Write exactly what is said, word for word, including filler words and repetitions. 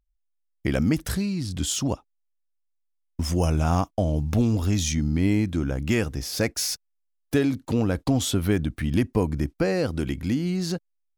et la maîtrise de soi. Voilà en bon résumé de la guerre des sexes, telle qu'on la concevait depuis l'époque des pères de l'Église